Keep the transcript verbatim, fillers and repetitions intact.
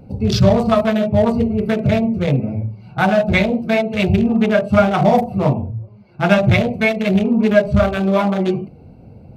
die Chance auf eine positive Trendwende. Einer Trendwende hin wieder zu einer Hoffnung. Einer Trendwende hin wieder zu einer Normalität.